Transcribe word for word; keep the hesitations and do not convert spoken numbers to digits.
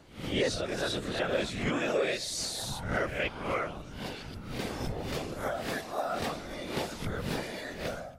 Y eso que estás escuchando es Yudo, es Perfect World.